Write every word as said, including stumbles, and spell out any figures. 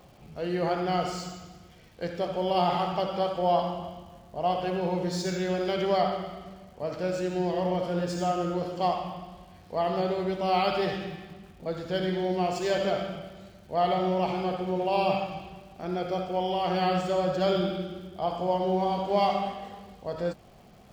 أيها الناس، اتقوا الله حق التقوى وراقبوه في السر والنجوى، والتزموا عروة الإسلام الوثقى، واعملوا بطاعته واجتنبوا معصيته. واعلموا رحمكم الله أن تقوى الله عز وجل أقوم وأقوى.